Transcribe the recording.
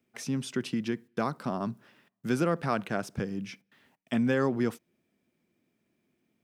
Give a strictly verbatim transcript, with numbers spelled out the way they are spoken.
axiom strategic dot com, visit our podcast page, and there we'll